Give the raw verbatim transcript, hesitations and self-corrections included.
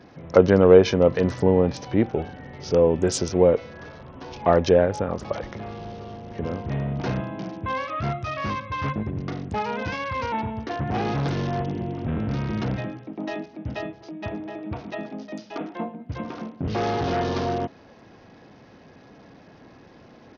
a generation of influenced people. So this is what our jazz sounds like, you know?